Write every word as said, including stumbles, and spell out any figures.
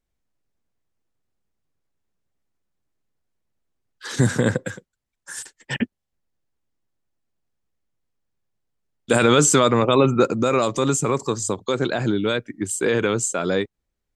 ده احنا بس بعد ما نخلص د- دوري ابطال لسه هندخل في صفقات الاهلي دلوقتي، بس اهدى بس عليا.